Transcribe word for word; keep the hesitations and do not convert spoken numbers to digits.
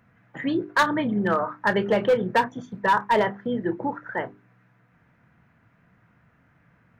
puis Armée du Nord, avec laquelle il participa à la prise de Courtrai.